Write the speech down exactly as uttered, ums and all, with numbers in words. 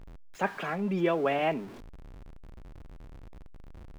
สักครั้งเดียวแวน